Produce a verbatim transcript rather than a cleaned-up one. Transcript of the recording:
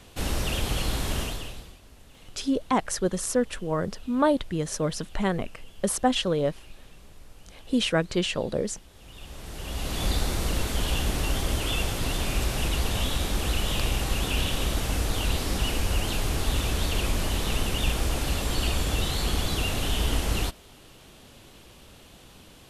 T X with a search warrant might be a source of panic, especially if... He shrugged his shoulders.